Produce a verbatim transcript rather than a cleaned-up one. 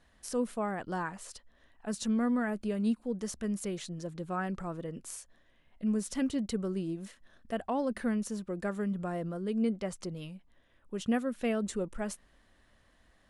so far at last, as to murmur at the unequal dispensations of divine providence, and was tempted to believe that all occurrences were governed by a malignant destiny, which never failed to oppress